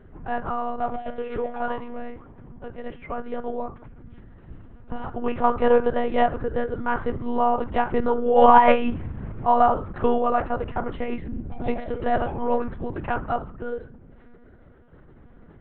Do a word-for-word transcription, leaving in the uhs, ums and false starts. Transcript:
And I'll have a short one anyway. Okay, let's try the other one. Uh, we can't get over there yet because there's a massive lava gap in the way. Oh, that was cool. I like how the camera changed and makes it there like we're rolling towards the camp. That was good.